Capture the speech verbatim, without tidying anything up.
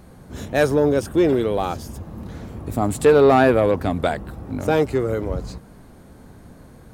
As long as Queen will last. If I'm still alive, I will come back. You know? Thank you very much.